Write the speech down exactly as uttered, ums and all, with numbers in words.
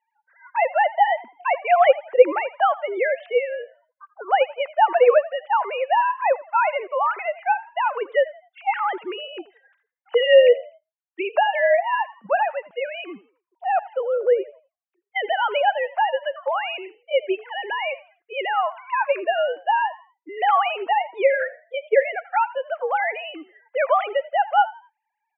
I read that. I feel like putting myself in your shoes. Like, if somebody was to tell me that I, I didn't belong in a truck, that would just challenge me to be better at what I was doing. Absolutely. And then on the other side of the coin, it'd be kind of nice, you know, having those that, knowing that you're, if you're in a process of learning, they're willing to step up